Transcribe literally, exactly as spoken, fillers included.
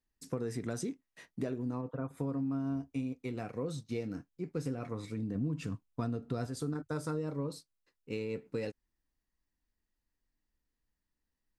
por decirlo así. De alguna otra forma, eh, el arroz llena y pues el arroz rinde mucho. Cuando tú haces una taza de arroz, eh, pues